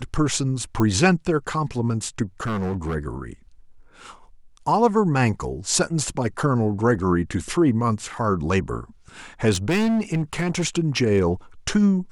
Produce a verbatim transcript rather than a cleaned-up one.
persons present their compliments to Colonel Gregory. Oliver Mankell, sentenced by Colonel Gregory to three months' hard labor, has been in Canterstone Jail two